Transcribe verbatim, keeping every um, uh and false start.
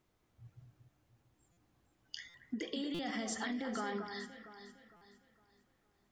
The area has undergone